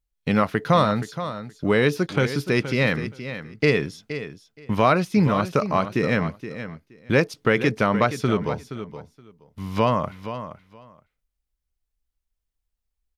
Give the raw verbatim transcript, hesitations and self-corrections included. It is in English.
In Afrikaans, where is the closest A T M? Is, waar is die naaste A T M? Let's break it down by syllable. Waar.